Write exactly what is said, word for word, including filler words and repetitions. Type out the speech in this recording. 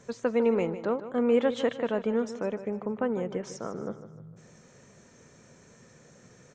Questo avvenimento, Amira cercherà di non stare più in compagnia di Hassan.